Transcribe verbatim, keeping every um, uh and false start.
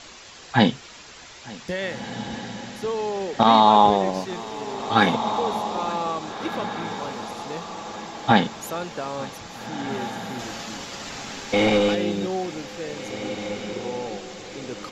はい。で、So, we are あ direction あ、はい。because um, if I'm being honest ね、はい。Sundance feels really good. I えー、know the fans are going to grow in the